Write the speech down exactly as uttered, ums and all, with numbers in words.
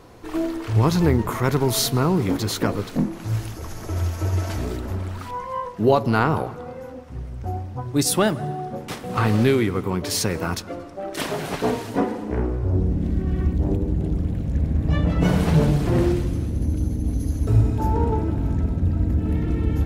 What an incredible smell you've discovered. What now? We swim. I knew you were going to say that.